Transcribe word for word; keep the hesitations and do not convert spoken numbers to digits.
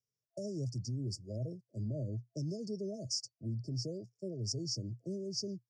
All you have to do is water and mow, and they'll do the rest. Weed control, fertilization, aeration,